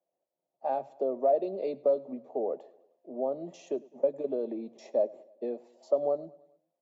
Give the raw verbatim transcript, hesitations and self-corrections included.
After writing a bug report, one should regularly check if someone